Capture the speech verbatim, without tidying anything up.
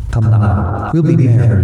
Come on, we'll be married.